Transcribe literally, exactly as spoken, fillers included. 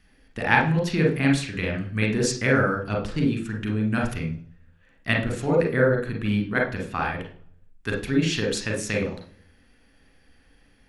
The Admiralty of Amsterdam made this error a plea for doing nothing, and before the error could be rectified, the three ships had sailed.